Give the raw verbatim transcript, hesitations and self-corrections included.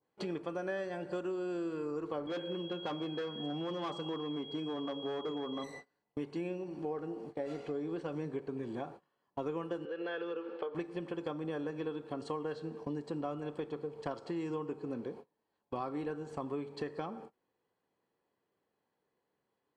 ഇപ്പം തന്നെ ഞങ്ങൾക്ക് ഒരു ഒരു പവ്യലിൻ്റെ കമ്പിൻ്റെ മൂന്ന് മാസം കൂടുമ്പോൾ മീറ്റിംഗ് കൂടണം, ബോർഡ് കൂടണം. മീറ്റിംഗ് ബോർഡും കഴിഞ്ഞിട്ട് ഒഴിവ് സമയം കിട്ടുന്നില്ല. അതുകൊണ്ട് എന്തെന്നാലും ഒരു പബ്ലിക് ലിമിറ്റഡ് കമ്പനി അല്ലെങ്കിൽ ഒരു കൺസോൾട്ടേഷൻ ഒന്നിച്ചുണ്ടാകുന്നതിനെ പറ്റിയൊക്കെ ചർച്ച ചെയ്തുകൊണ്ടിരിക്കുന്നുണ്ട്. ഭാവിയിൽ അത് സംഭവിച്ചേക്കാം.